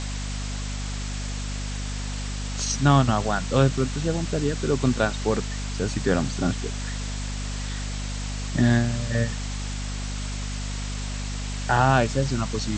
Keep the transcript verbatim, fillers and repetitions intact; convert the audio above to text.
No, no aguanto. O de pronto sí aguantaría, pero con transporte. O sea, si tuviéramos transporte. Eh, ah, esa es una posibilidad.